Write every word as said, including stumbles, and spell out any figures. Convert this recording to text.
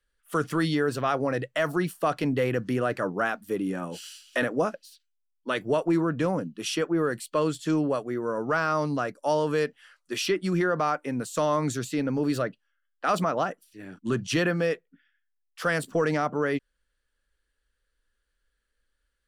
for three years of I wanted every fucking day to be like a rap video. And it was. Like what we were doing, the shit we were exposed to, what we were around, like all of it, the shit you hear about in the songs or see in the movies, like that was my life. Yeah. Legitimate transporting operation.